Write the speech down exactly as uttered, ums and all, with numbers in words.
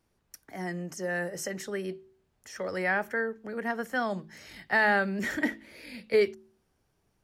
And uh, essentially, shortly after, we would have a film. Um, it